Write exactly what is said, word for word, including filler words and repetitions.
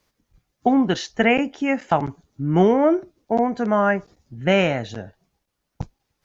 Understreekje fan 'moarn' oant en mei 'wêze'.